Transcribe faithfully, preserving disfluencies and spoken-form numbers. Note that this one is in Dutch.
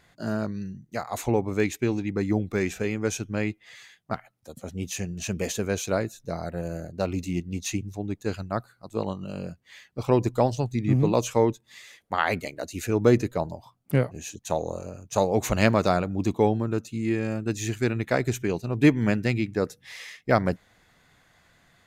Um, ja, afgelopen week speelde hij bij Jong P S V een wedstrijd mee. Maar dat was niet zijn, zijn beste wedstrijd. Daar, uh, daar liet hij het niet zien, vond ik, tegen N A C. Had wel een, uh, een grote kans nog, die hij mm-hmm. op de lat schoot. Maar ik denk dat hij veel beter kan nog. Ja. Dus het zal, uh, het zal ook van hem uiteindelijk moeten komen dat hij, uh, dat hij zich weer in de kijker speelt. En op dit moment denk ik dat ja, met